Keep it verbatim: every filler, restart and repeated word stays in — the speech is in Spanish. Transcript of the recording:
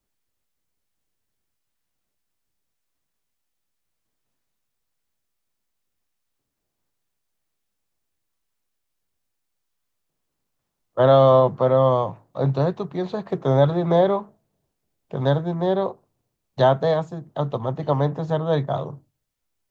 Pero, pero, entonces tú piensas que tener dinero, tener dinero ya te hace automáticamente ser delgado.